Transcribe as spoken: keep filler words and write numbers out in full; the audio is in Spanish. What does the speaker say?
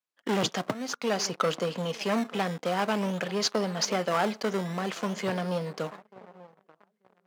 Los tapones clásicos de ignición planteaban un riesgo demasiado alto de un mal funcionamiento.